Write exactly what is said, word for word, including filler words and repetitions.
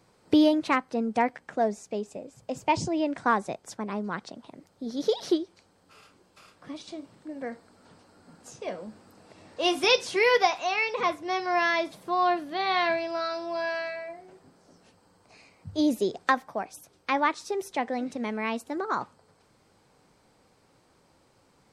Being trapped in dark, closed spaces, especially in closets when I'm watching him. Question number two. Is it true that Aaron has memorized four very long words? Easy, of course. I watched him struggling to memorize them all.